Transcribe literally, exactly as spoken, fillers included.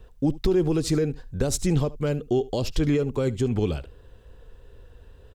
উত্তরে বলেছিলেন Dustin Hoffman ও Australian কয়েকজন বোলার।